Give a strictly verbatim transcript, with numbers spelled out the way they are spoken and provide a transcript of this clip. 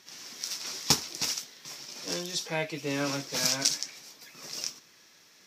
And just pack it down like that.